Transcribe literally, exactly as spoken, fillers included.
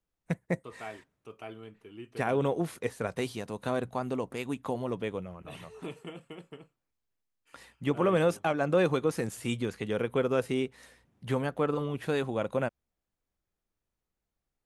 Total, totalmente, Ya uno, literal. uff, estrategia, toca ver cuándo lo pego y cómo lo pego. No, no, no. Yo por lo Ay, menos no. hablando de juegos sencillos, que yo recuerdo así, yo me acuerdo mucho de jugar con